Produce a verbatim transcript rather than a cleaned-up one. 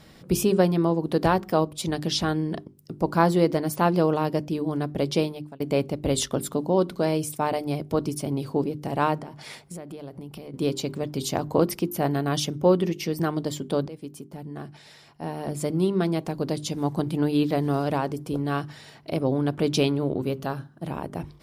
Potpisivanjem ovog dodatka općina Kršan pokazuje da nastavlja ulagati u unapređenje kvalitete predškolskog odgoja i stvaranje poticajnih uvjeta rada za djelatnike dječjeg vrtića Kockica na našem području. Znamo da su to deficitarna e, zanimanja, tako da ćemo kontinuirano raditi na evo, unapređenju uvjeta rada.